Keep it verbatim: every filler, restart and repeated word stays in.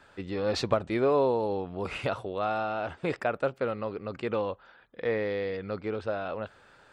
Yo ese partido voy a jugar mis cartas, pero no, no quiero, eh, no quiero esa, una